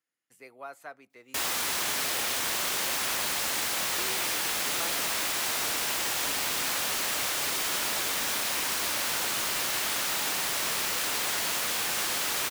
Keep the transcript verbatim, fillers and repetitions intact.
de WhatsApp y te dice